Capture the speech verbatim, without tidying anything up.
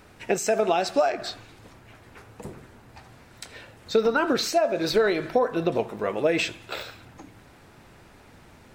and seven last plagues. So the number seven is very important in the book of Revelation.